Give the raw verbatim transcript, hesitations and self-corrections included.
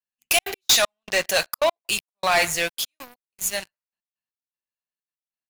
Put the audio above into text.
it can be shown that a co-equalizer Q is an